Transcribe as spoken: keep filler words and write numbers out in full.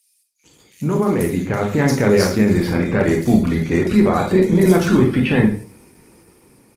Nova Medica affianca le aziende sanitarie pubbliche e private nella più efficiente